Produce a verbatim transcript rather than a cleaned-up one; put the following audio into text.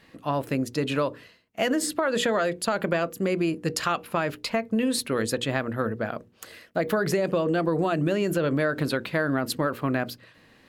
all things digital. And this is part of the show where I talk about maybe the top five tech news stories that you haven't heard about. Like, for example, number one, millions of Americans are carrying around smartphone apps